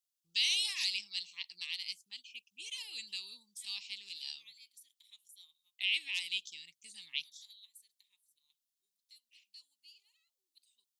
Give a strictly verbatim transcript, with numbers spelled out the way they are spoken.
بايع عليهم الح... معلقة ملح كبيرة وندوبهم سوا حلو لا عيب الأول. عليك صرت حافظاها. عيب عليكي، مركزة ما معاكي. شاء الله صرت حافظاها. وبتدوبيها وبتحطي